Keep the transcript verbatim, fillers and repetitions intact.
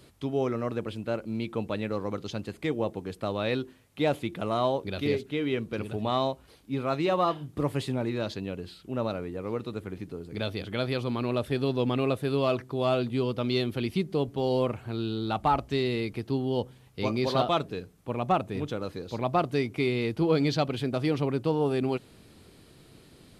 tuvo el honor de presentar mi compañero Roberto Sánchez. Qué guapo que estaba él, qué acicalao, qué, qué bien perfumado. Gracias. Irradiaba profesionalidad, señores. Una maravilla. Roberto, te felicito desde aquí. Gracias, gracias, don Manuel Acedo. Don Manuel Acedo, al cual yo también felicito por la parte que tuvo en por, esa... Por la parte. Por la parte. Muchas gracias. Por la parte que tuvo en esa presentación, sobre todo de nuestro...